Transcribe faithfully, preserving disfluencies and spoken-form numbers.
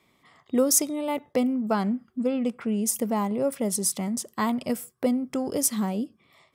Low signal at pin one will decrease the value of resistance, and if pin two is high,